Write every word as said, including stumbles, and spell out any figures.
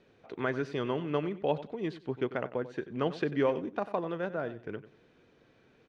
Mas assim, eu não, não me importo com isso, porque o cara pode ser, não ser biólogo e tá falando a verdade, entendeu?